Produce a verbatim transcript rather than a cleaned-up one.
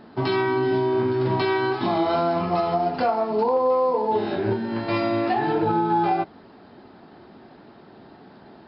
Mama kau